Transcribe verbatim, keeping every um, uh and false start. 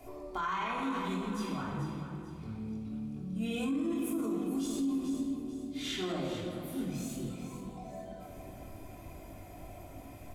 白云卷，云自无心，水自显。